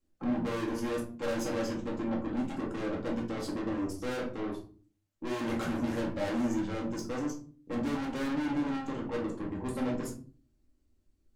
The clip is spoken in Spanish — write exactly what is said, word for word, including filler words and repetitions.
como decías, para saber cierto tema político, que de repente todos se vuelven expertos, de la economía del país y diferentes cosas. Entonces me trae muy, muy bonitos recuerdos, porque justamente es